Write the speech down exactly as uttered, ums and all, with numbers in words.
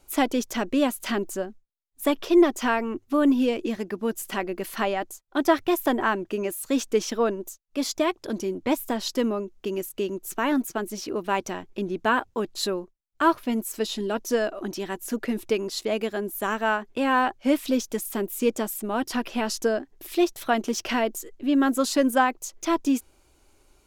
seit ich Tabeas Tante. Seit Kindertagen wurden hier ihre Geburtstage gefeiert. Und auch gestern Abend ging es richtig rund. Gestärkt und in bester Stimmung ging es gegen zweiundzwanzig Uhr weiter in die Bar Ocho. Auch wenn zwischen Lotte und ihrer zukünftigen Schwägerin Sarah eher höflich distanzierter Smalltalk herrschte, Pflichtfreundlichkeit, wie man so schön sagt, tat dies